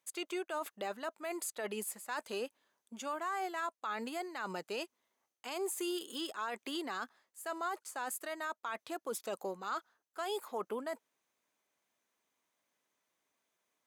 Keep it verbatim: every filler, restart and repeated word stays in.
Institute of development studies સાથે જોડાયેલા પાંડિયનના મતે એનસીઈઆરટીના સમાજશાસ્ત્રના પાઠ્યપુસ્તકોમાં કંઈ ખોટું નથી.